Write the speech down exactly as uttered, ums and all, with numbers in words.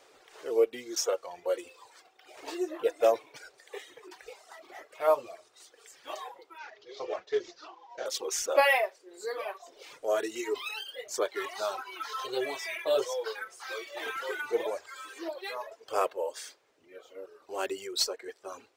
Hey, what do you suck on, buddy? Your thumb? Hell no. Come on, titties. That's what's up. Why do you suck your thumb? Because I want some pussy. Good boy. Pop off. Yes, sir. Why do you suck your thumb?